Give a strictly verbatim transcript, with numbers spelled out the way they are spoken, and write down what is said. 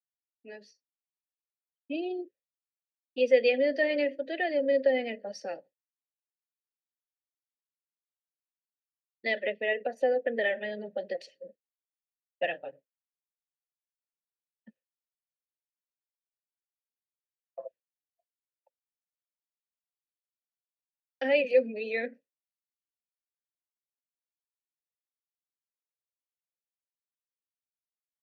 No sé. Sí. Dice diez minutos en el futuro, diez minutos en el pasado. No, prefiero el pasado que enterarme de unos cuantos chismes. Pero bueno. Ay, Dios mío.